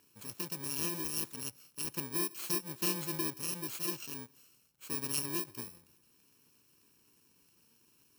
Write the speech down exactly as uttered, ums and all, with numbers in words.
If I think of my own life, and I, I can work certain things into a conversation so that I look good.